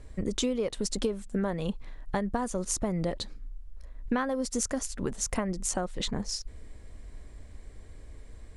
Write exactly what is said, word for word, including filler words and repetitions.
Juliet was to give the money, and Basil to spend it. Mallow was disgusted with this candid selfishness.